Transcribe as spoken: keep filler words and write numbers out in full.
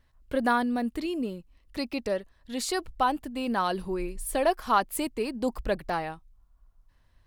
ਪ੍ਰਧਾਨ ਮੰਤਰੀ ਨੇ ਕ੍ਰਿਕਟਰ ਰਿਸ਼ਭ ਪੰਤ ਦੇ ਨਾਲ ਹੋਏ ਸੜਕ ਹਾਦਸੇ ਤੇ ਦੁੱਖ ਪ੍ਰਗਟਾਇਆ